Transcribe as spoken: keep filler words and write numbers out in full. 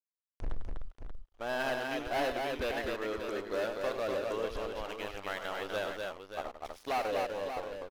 Man, I had to do that nigga real quick, bro. Fuck all that bullshit. I'm going against him right now. What's that? Slaughter that.